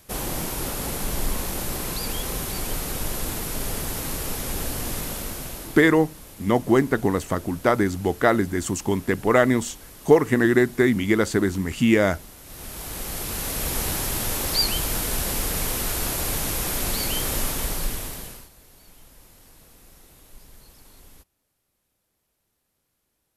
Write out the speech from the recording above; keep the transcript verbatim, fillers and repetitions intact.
Pero no cuenta con las facultades vocales de sus contemporáneos Jorge Negrete y Miguel Aceves Mejía.